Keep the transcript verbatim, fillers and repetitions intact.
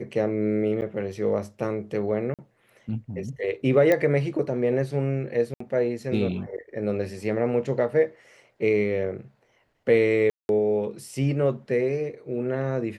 que a mí me pareció bastante bueno. Ujú. Este, y vaya que México también es un, es un país en donde, Sí, en donde se siembra mucho café, eh, pero sí noté una